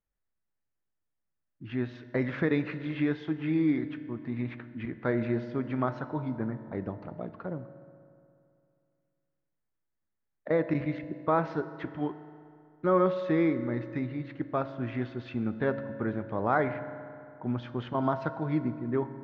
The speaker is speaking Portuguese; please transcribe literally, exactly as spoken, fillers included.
Gesso. É diferente de gesso de. Tipo, tem gente que de- faz gesso de massa corrida, né? Aí dá um trabalho do caramba. É, tem gente que passa, tipo. Não, eu sei, mas tem gente que passa o gesso assim no teto, como, por exemplo, a laje, como se fosse uma massa corrida, entendeu?